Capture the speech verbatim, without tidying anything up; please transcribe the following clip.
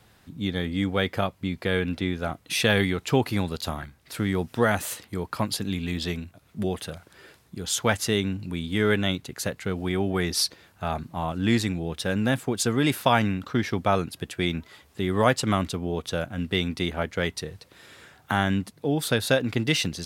You know, you wake up, you go and do that show, you're talking all the time. Through your breath, you're constantly losing water. You're sweating, we urinate, et cetera. We always um, are losing water, and therefore it's a really fine, crucial balance between the right amount of water and being dehydrated. And also certain conditions.